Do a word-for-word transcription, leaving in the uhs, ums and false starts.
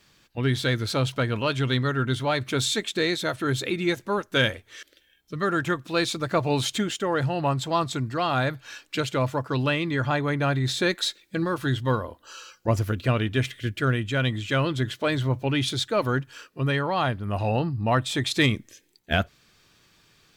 Police say the suspect allegedly murdered his wife just six days after his eightieth birthday. The murder took place in the couple's two-story home on Swanson Drive, just off Rucker Lane near Highway ninety-six in Murfreesboro. Rutherford County District Attorney Jennings Jones explains what police discovered when they arrived in the home March sixteenth. At